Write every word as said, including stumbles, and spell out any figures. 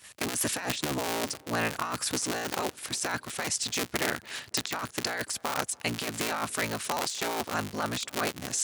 It was the fashion of old, when an ox was led out for sacrifice to Jupiter, to chalk the dark spots and give the offering a false show of unblemished whiteness.